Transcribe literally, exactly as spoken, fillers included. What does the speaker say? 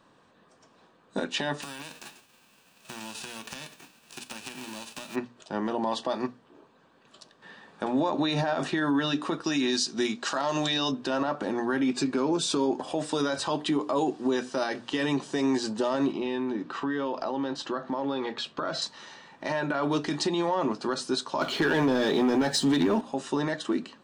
a chamfer in it, and we'll say OK just by hitting the mouse button, our middle mouse button. And what we have here really quickly is the crown wheel done up and ready to go. So hopefully that's helped you out with uh, getting things done in Creo Elements Direct Modeling Express. And uh, we'll continue on with the rest of this clock here in the, in the next video, hopefully next week.